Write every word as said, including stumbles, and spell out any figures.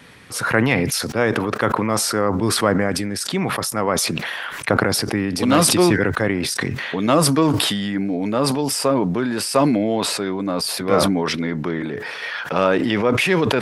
сохраняется, да, это вот как у нас был с вами один из Кимов, основатель как раз этой династии был, северокорейской. У нас был Ким, у нас был, были Самосы, у нас всевозможные да. были. И вообще вот это